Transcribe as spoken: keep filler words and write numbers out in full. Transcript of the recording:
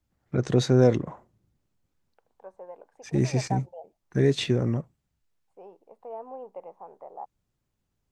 retrocederlo. Procederlo. Sí, creo Sí, que sí, yo sí. también. Estaría chido, ¿no? Sí, estaría muy interesante la